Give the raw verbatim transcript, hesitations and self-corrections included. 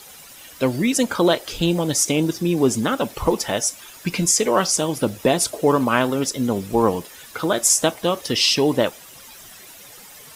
The reason Colette came on the stand with me was not a protest. We consider ourselves the best quarter milers in the world. Colette stepped up to show that